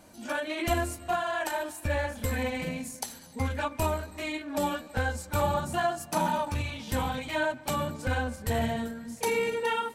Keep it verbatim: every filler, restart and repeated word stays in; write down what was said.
Joanilles per als tres reis, vull que em portin moltes coses, pau i joia a tots els nens.